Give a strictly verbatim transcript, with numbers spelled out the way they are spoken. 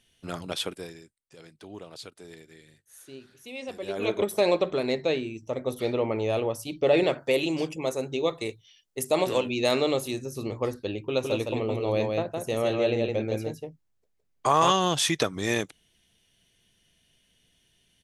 una, una suerte de, de aventura, una suerte de, de, Sí, sí vi esa de- de película, algo creo que está en otro planeta y está reconstruyendo la humanidad, algo así, pero hay una peli mucho más antigua que estamos Mm. olvidándonos y es de sus mejores películas, salió como en los noventa que se llama El Día de la Independencia. Ah, sí, también.